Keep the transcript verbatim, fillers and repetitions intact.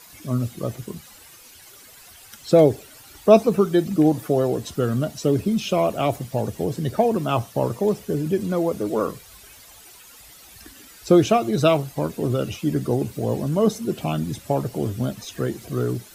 Ernest Rutherford. So Rutherford did the Gould foil experiment. So he shot alpha particles, and he called them alpha particles because he didn't know what they were. So he shot these alpha particles at a sheet of gold foil, and most of the time these particles went straight through